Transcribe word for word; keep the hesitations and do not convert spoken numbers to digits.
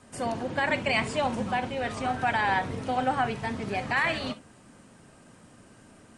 Buscar recreación, buscar diversión para todos los habitantes de acá y